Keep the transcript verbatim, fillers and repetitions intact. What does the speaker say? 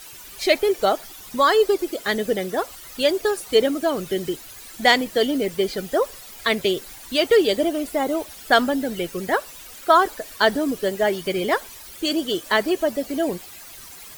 Shuttle కాక్ వాయుగతికి అనుగుణంగా ఎంతో స్థిరముగా ఉంటుంది. దాని తొలి నిర్దేశంతో అంటే ఎటు ఎగరవేశారో సంబంధం లేకుండా కార్క్ అధోముఖంగా ఎగిరేలా తిరిగి అదే పద్ధతిలో ఉంటుంది.